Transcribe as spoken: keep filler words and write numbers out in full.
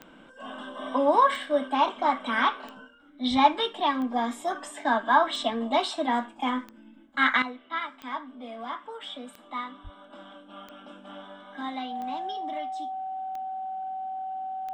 Ułóż futerko tak, żeby kręgosłup schował się do środka, a alpaka była puszysta. Kolejnymi drucikami